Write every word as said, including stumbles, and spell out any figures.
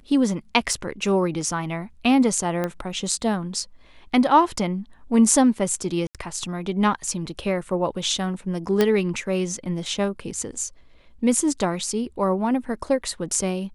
He was an expert jewelry designer and a setter of precious stones, and often, when some fastidious customer did not seem to care for what was shown from the glittering trays in the showcases, Missus Darcy or one of her clerks would say,